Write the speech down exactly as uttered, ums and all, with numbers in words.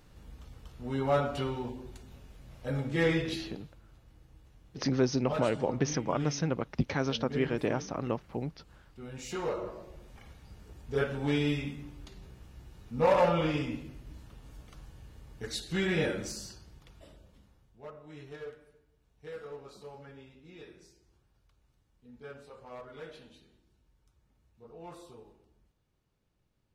We want to engage. Beziehungsweise nochmal ein bisschen woanders hin, aber die Kaiserstadt wäre der erste Anlaufpunkt. To ensure that we not only experience what we have had over so many years in terms of our relationship, but also